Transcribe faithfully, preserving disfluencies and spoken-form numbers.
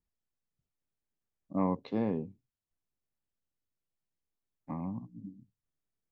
Ok. Ah,